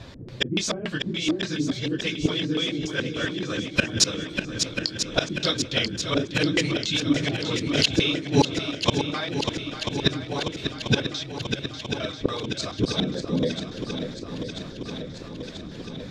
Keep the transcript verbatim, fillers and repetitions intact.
If you sign for two years and you take years away, you would have thirty like that. That's the chunk of change. But then getting like cheap, like I was like eight or nine or